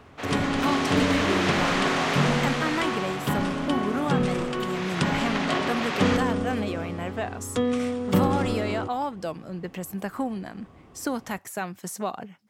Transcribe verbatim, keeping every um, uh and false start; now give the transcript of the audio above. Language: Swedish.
En annan grej som oroar mig är mina händer. De brukar darra när jag är nervös. Var gör jag av dem under presentationen? Så tacksam för svar.